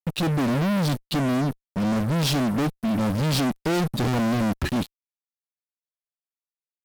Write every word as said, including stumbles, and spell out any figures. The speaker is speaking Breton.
ket bet louzet kement an a vijel bet an a vijel aet dre an mem pri.